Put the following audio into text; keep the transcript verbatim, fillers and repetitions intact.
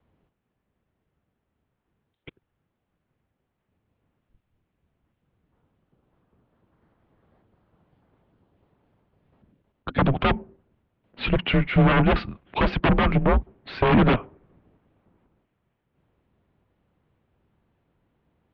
Et donc toi, celui que tu, tu vas revenir principalement du moins, c'est Elena.